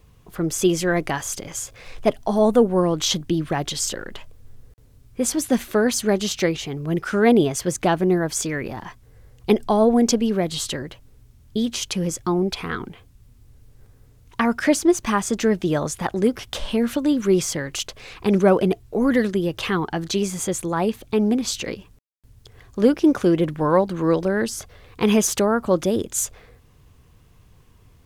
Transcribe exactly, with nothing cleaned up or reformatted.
from Caesar Augustus that all the world should be registered. This was the first registration when Quirinius was governor of Syria, and all went to be registered, each to his own town. Our Christmas passage reveals that Luke carefully researched and wrote an orderly account of Jesus' life and ministry. Luke included world rulers and historical dates,